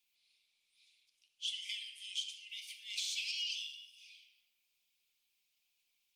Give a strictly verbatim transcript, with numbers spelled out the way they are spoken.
So here in verse twenty-three, Saul